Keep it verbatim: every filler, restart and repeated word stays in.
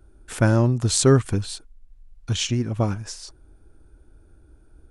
found the surface a sheet of ice.